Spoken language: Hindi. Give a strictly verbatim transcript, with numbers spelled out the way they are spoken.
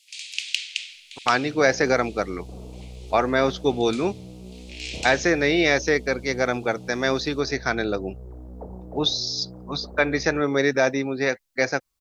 पानी को ऐसे गर्म कर लो और मैं उसको बोलूं ऐसे नहीं ऐसे करके गर्म करते हैं, मैं उसी को सिखाने लगूं। उस उस कंडीशन में मेरी दादी मुझे कैसा